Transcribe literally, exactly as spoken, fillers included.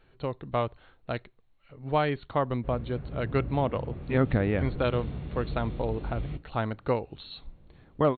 talk about like why is carbon budget a good model? Yeah, okay, yeah. Instead of, for example, having climate goals. Well,